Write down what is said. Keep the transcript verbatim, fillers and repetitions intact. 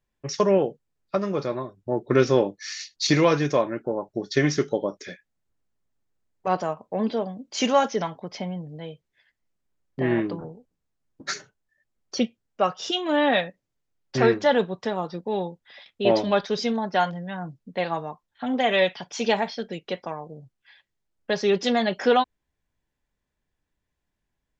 서로 하는 거잖아. 어, 그래서 지루하지도 않을 것 같고 재밌을 것 같아. 맞아. 엄청 지루하진 않고 재밌는데, 내가 음, 또 집 막 힘을 음, 절제를 못 해가지고, 이게 어, 정말 조심하지 않으면 내가 막 상대를 다치게 할 수도 있겠더라고. 그래서 요즘에는 그런